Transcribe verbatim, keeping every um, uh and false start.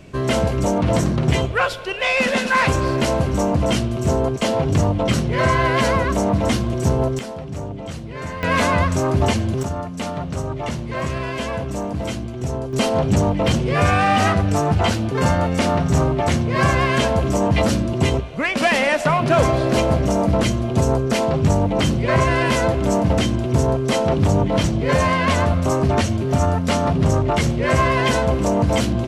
Rusty nail and ice. Yeah. Yeah. Yeah. Green grass on toast. Yeah. Yeah. Yeah.